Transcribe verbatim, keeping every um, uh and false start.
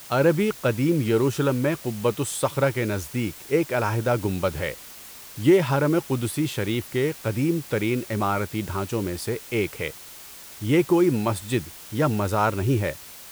عربی قدیم یروشلم میں قبۃ الصخرہ کے نزدیک ایک علیحدہ گنبد ہے۔ یہ حرم قدسی شریف کے قدیم ترین عمارتی ڈھانچوں میں سے ایک ہے۔ یہ کوئی مسجد یا مزار نہیں ہے